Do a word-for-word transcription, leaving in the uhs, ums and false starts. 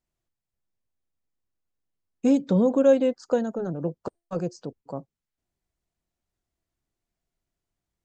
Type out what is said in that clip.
え、どのぐらいで使えなくなるの？ ろっ ヶ月とか。